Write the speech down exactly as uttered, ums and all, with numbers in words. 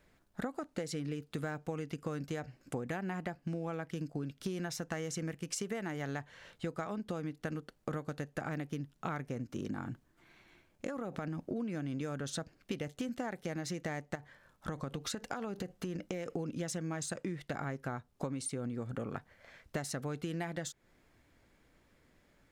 Rokotteisiin liittyvää politikointia voidaan nähdä muuallakin kuin Kiinassa tai esimerkiksi Venäjällä, joka on toimittanut rokotetta ainakin Argentiinaan. Euroopan unionin johdossa pidettiin tärkeänä sitä, että rokotukset aloitettiin E U:n jäsenmaissa yhtä aikaa komission johdolla. Tässä voitiin nähdä